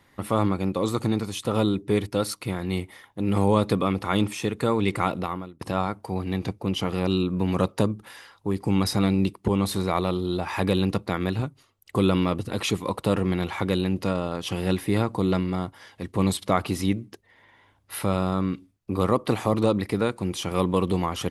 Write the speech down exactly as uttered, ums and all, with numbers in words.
فاهمك، انت قصدك ان انت تشتغل بير تاسك، يعني ان هو تبقى متعين في شركة وليك عقد عمل بتاعك، وان انت تكون شغال بمرتب، ويكون مثلا ليك بونصز على الحاجة اللي انت بتعملها. كل ما بتكشف اكتر من الحاجة اللي انت شغال فيها، كل ما البونص بتاعك يزيد. فجربت الحوار ده قبل كده، كنت شغال برضو مع